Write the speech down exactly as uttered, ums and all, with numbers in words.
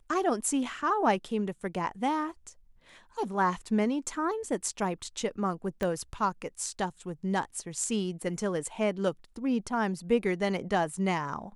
I don't see how I came to forget that. I've laughed many times at Striped Chipmunk with those pockets stuffed with nuts or seeds until his head looked three times bigger than it does now.